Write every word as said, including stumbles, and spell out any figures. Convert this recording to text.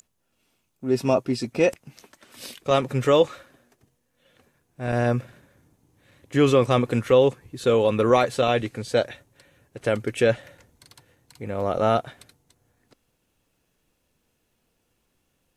Really smart piece of kit. Climate control. Um, dual zone climate control. So on the right side you can set a temperature, you know, like that.